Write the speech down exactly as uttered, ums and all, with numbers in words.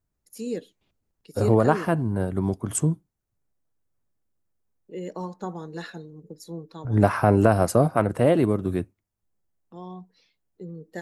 كتير، كتير هو قوي. لحن لأم كلثوم؟ إيه، اه طبعا لحن ام كلثوم طبعا. لحن لها صح؟ انا بتهيالي برضو كده. اه انت